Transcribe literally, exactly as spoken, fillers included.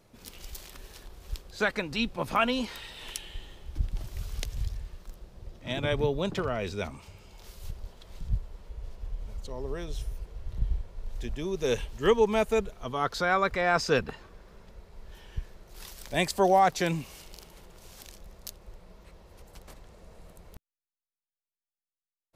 Second deep of honey. And I will winterize them. That's all there is to do the dribble method of oxalic acid. Thanks for watching.